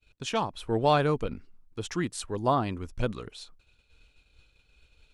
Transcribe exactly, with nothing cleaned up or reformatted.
The shops were wide open. The streets were lined with peddlers.